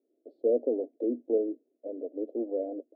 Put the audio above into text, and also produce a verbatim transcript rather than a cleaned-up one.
the circle of deep blue, and the little round